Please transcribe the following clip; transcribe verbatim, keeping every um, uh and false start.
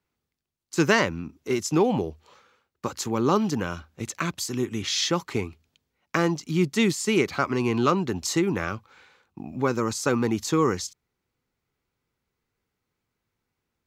To them, it's normal, but to a Londoner, it's absolutely shocking. And you do see it happening in London too now, where there are so many tourists.